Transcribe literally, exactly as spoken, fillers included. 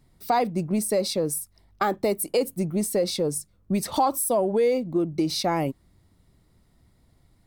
five degrees celsius and thirty-eight degrees celsius with hot sun wey go dey shine.